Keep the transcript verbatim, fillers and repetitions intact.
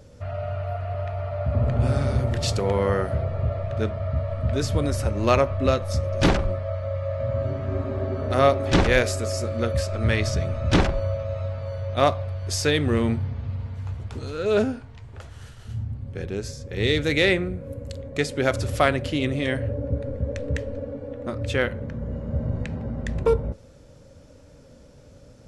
Uh, which door? The this one has a lot of blood. Oh, yes, this looks amazing. Oh, same room. Uh, better save the game. Guess we have to find a key in here. Oh, chair. Boop.